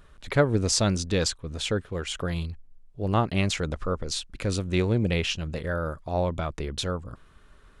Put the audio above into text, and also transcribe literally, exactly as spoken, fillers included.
To cover the sun's disk with a circular screen will not answer the purpose because of the illumination of the error all about the observer.